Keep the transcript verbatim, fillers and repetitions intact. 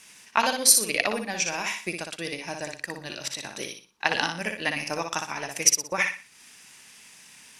على الوصول أو النجاح في تطوير هذا الكون الافتراضي. الأمر لن يتوقف على فيسبوك وحده،